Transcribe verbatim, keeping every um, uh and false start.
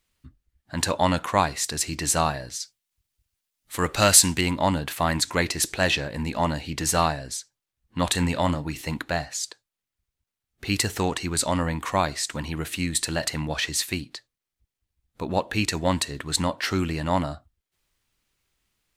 and to honour Christ as he desires. For a person being honoured finds greatest pleasure in the honour he desires, not in the honour we think best. Peter thought he was honouring Christ when he refused to let him wash his feet. But what Peter wanted was not truly an honour.